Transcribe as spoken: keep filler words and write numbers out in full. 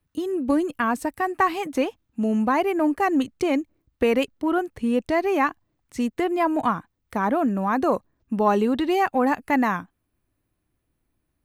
ᱤᱧ ᱵᱟᱹᱧ ᱟᱸᱥ ᱟᱠᱟᱱ ᱛᱟᱦᱮᱸᱜ ᱡᱮ ᱢᱩᱢᱵᱟᱭ ᱨᱮ ᱱᱚᱝᱠᱟᱱ ᱢᱤᱫᱴᱟᱝ ᱯᱮᱨᱮᱡᱼᱯᱩᱨᱩᱱ ᱛᱷᱤᱭᱮᱴᱟᱨ ᱨᱮᱭᱟᱜ ᱪᱤᱛᱟᱹᱨ ᱧᱟᱢᱚᱜᱼᱟ ᱠᱟᱨᱚᱱ ᱱᱚᱶᱟ ᱫᱚ ᱵᱚᱞᱤᱣᱩᱰ ᱨᱮᱭᱟᱜ ᱚᱲᱟᱜ ᱠᱟᱱᱟ ᱾